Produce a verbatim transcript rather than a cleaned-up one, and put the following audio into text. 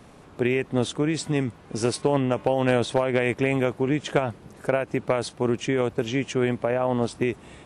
prijetno s koristnim, zastonj napolnijo svojega jeklenega količka, hkrati pa sporočijo Tržiču in pa javnosti,